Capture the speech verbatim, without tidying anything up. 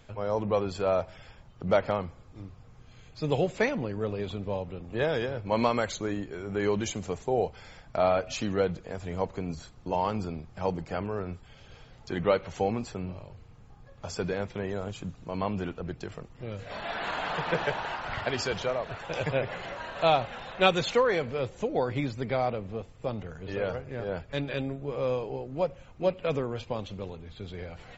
My older brother's uh, back home. Mm. So the whole family really is involved in... Yeah, yeah. My mum actually, uh, the audition for Thor, uh, she read Anthony Hopkins' lines and held the camera and did a great performance. And wow. I said to Anthony, you know, should, my mum did it a bit different. Yeah. And he said, shut up. uh, now, the story of uh, Thor, he's the god of uh, thunder, is yeah, that right? Yeah. yeah. And, and uh, what, what other responsibilities does he have?